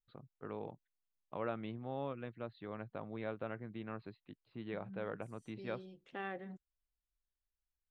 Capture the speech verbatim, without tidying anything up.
cosas. Pero ahora mismo la inflación está muy alta en Argentina. No sé si, ti- si llegaste a Mm, ver las noticias. sí, claro.